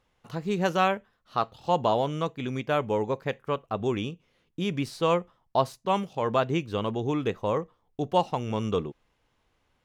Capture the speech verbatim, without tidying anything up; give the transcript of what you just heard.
আঠাশী হাজাৰ সাতশ বাৱন্ন কিলোমিটাৰ বৰ্গক্ষেত্ৰত আৱৰি ই বিশ্বৰ অষ্টম সৰ্বাধিক জনবহুল দেশৰ উপসংমণ্ডলো।